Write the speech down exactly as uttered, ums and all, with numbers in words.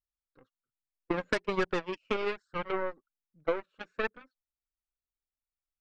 Piensa que yo te dije solo dos recetas.